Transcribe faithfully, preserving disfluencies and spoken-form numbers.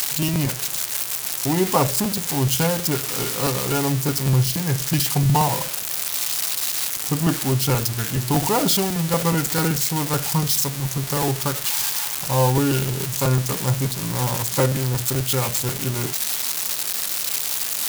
Linie. Вы по сути получаете рядом с этим мужчиной слишком мало. Вот вы получаете каких-то ухаживаний, которые, скорее всего, закончатся после того, как а, вы станете относительно стабильно встречаться или